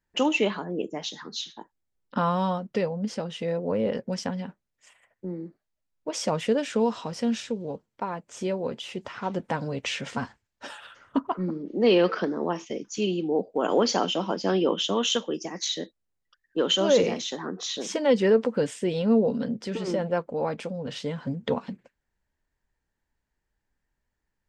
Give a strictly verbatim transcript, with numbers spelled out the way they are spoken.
中学好像也在食堂吃饭。啊，对，我们小学我也我想想，嗯，我小学的时候好像是我爸接我去他的单位吃饭。嗯，那也有可能。哇塞，记忆模糊了。我小时候好像有时候是回家吃，有时候是在对，食堂吃。现在觉得不可思议，因为我们就是现在嗯，在国外中午的时间很短。